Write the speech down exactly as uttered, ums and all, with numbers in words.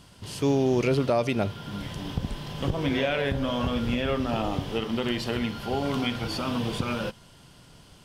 su resultado final. ¿Los familiares no, no vinieron a de repente revisar el informe, rezando, rezar?